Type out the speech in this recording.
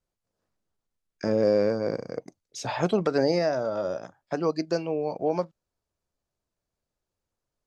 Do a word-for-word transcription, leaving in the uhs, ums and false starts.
آه، صحته البدنية حلوة جدا، و- وما